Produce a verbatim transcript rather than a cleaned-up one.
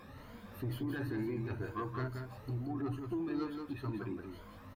Fisuras en grietas de rocas y muros húmedos y sombríos.